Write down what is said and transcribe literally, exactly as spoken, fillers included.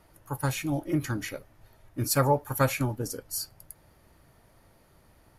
professional internship, and several professional visits.